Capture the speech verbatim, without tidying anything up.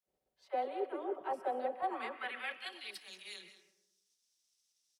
शैलीक रूप आ संगठन में परिवर्तन देखल गेल।